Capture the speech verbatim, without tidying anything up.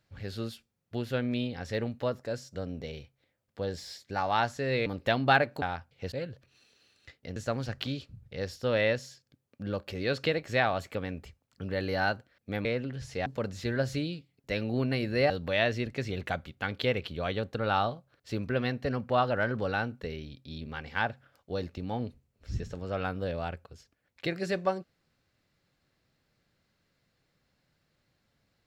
Jesús puso en mí hacer un podcast donde pues la base de monté a un barco a Jesús. Entonces estamos aquí. Esto es lo que Dios quiere que sea, básicamente. En realidad, me sea, por decirlo así, tengo una idea. Les voy a decir que si el capitán quiere que yo vaya a otro lado, simplemente no puedo agarrar el volante y, y manejar, o el timón, si estamos hablando de barcos. Quiero que sepan